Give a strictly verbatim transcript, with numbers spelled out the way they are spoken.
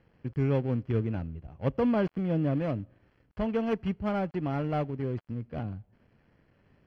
들어본 기억이 납니다. 어떤 말씀이었냐면 성경을 비판하지 말라고 되어 있으니까